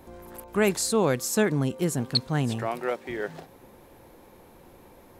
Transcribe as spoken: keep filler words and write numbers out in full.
Greg's sword certainly isn't complaining. Stronger up here.